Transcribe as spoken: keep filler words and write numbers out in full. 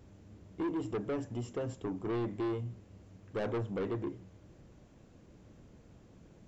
It is the best distance to Grey Bay Gardens by the Bay.